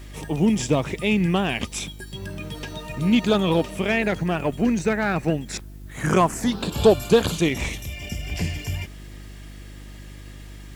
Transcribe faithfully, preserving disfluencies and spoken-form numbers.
Woensdag één maart. Niet langer op vrijdag, maar op woensdagavond. Grafiek top dertig.